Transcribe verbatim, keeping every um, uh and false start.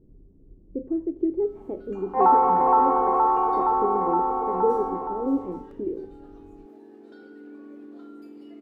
The prosecutors had indicated in the first court that they would be filing an appeal.